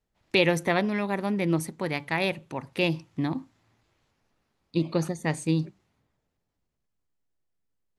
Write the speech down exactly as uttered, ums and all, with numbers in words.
pero estaba en un lugar donde no se podía caer, ¿por qué? ¿No? Y cosas así.